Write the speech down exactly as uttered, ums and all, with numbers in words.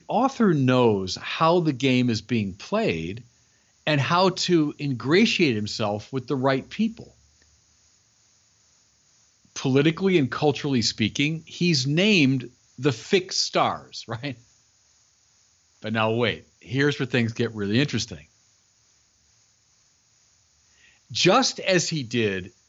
author knows how the game is being played and how to ingratiate himself with the right people. Politically and culturally speaking, he's named the fixed stars, right? But now wait, here's where things get really interesting. Just as he did